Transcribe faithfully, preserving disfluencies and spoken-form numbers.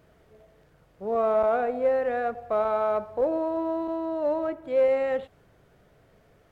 Ваера по пути